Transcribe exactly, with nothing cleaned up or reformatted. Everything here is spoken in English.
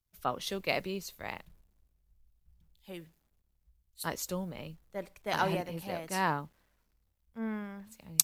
fault. She'll get abused for it. Who? Like Stormy. The, the, oh yeah, the kid. Girl. Mm. That's the only